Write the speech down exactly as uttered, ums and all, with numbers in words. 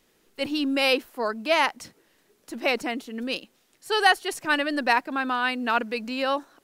that he may forget to pay attention to me. So that's just kind of in the back of my mind, not a big deal.